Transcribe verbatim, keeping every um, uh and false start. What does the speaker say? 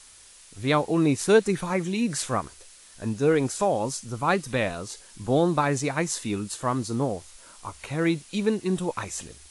We are only thirty-five leagues from it, and during thaws the white bears, borne by the ice fields from the north, are carried even into Iceland.